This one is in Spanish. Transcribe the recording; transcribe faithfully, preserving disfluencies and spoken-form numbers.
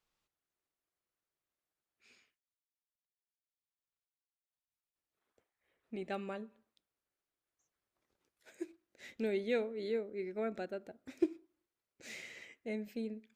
Ni tan mal. No, y yo, y yo, y que comen patata. En fin.